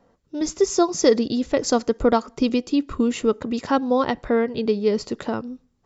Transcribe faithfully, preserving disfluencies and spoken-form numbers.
Mister Song said the effects of the productivity push will become more apparent in the years to come